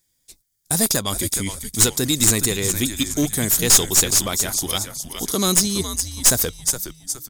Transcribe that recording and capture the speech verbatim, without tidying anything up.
Avec la Banque Q, vous obtenez des intérêts élevés et aucun frais sur vos services bancaires courants. Autrement dit, ça fait... ça fait, ça fait.